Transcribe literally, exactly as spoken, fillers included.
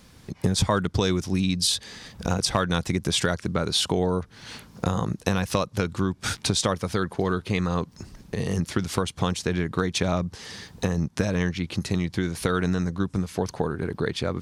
And it's hard to play with leads. Uh, it's hard not to get distracted by the score. Um, and I thought the group to start the third quarter came out, and through the first punch, they did a great job. And that energy continued through the third. And then the group in the fourth quarter did a great job of